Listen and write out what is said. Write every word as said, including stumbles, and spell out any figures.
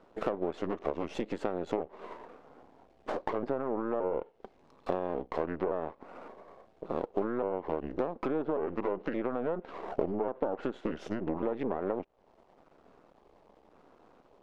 하고 새벽 다섯 시 기상해서 북한산에 올라가기가 어, 올라가기가 그래서 애들한테 일어나면 엄마 아빠 없을 수도 있으니 놀라지 말라고